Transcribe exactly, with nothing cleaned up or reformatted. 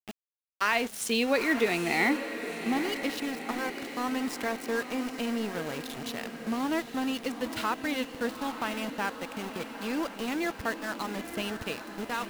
I see what you're doing there. Money issues are a common stressor in any relationship. Monarch Money is the top-rated personal finance app that can get you and your partner on the same page without